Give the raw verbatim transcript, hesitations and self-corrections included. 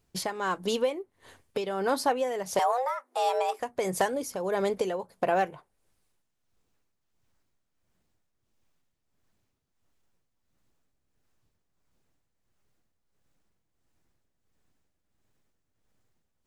Se llama Viven, pero no sabía de la segunda. Eh, me dejas pensando y seguramente la busques para verla.